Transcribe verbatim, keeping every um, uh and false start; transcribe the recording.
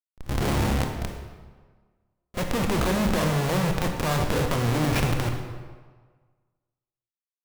Herzlich willkommen zu einem neuen Podcast der Evangelischen Kirche.